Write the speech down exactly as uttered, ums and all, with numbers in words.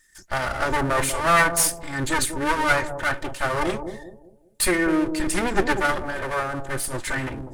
uh, other martial arts, and just real-life practicality to continue the development of our own personal training.